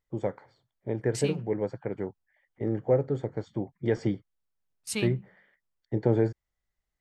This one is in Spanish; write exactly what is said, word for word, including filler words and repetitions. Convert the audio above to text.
tú sacas. En el tercero Sí, vuelvo a sacar yo. En el cuarto sacas tú. Y así, sí. ¿sí? Entonces,